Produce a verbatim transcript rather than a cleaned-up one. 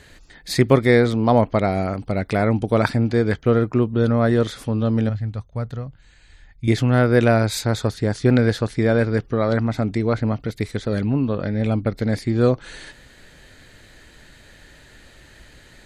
Sí, porque es, vamos, para, para aclarar un poco a la gente, The Explorer Club de Nueva York se fundó en mil novecientos cuatro y es una de las asociaciones de sociedades de exploradores más antiguas y más prestigiosas del mundo. En él han pertenecido